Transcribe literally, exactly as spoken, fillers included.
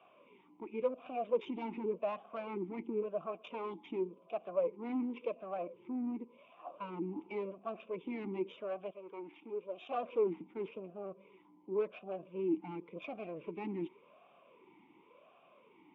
What you don't see is what she does in the background, working with the hotel to get the right rooms, get the right food, um, and once we're here, make sure everything goes smoothly. She also is the person who works with the uh, contributors, the vendors.